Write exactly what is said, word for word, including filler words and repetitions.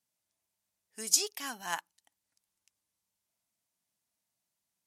藤川